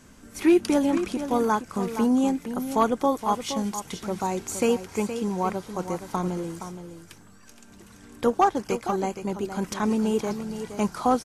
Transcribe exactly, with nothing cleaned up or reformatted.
Three billion people lack convenient, affordable options to provide safe drinking water for their families. The water they collect may be contaminated and cause